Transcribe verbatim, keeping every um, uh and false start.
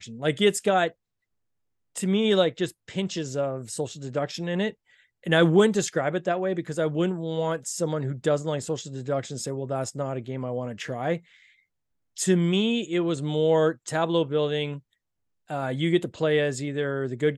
Like it's got, to me, like just pinches of social deduction in it. And I wouldn't describe it that way because I wouldn't want someone who doesn't like social deduction to say, well, that's not a game I want to try. To me, it was more tableau building. Uh, you get to play as either the good